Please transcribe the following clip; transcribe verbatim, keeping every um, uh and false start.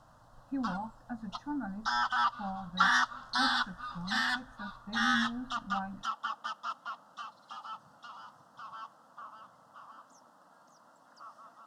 He worked as a journalist for the Exception Texas Daily News while